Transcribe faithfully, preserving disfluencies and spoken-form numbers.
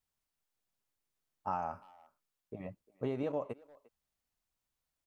Ah, qué bien. Oye, Diego,